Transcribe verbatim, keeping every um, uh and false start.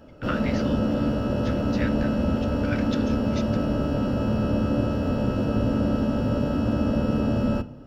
안에서 존재한다는 걸 좀 가르쳐주고 싶더라고요.